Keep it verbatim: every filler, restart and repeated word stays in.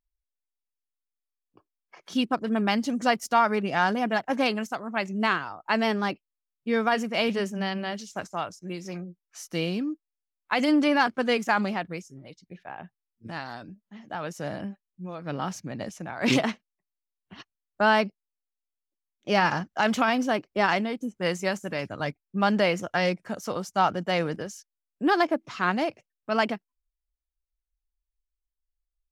keep up the momentum, because I'd start really early. I'd be like, okay, I'm going to start revising now. And then like you're revising for ages and then it just like starts losing steam. I didn't do that for the exam we had recently, to be fair. Um, that was a more of a last minute scenario. But like, yeah, I'm trying to like, yeah, I noticed this yesterday that like Mondays, I sort of start the day with this, not like a panic, but like a,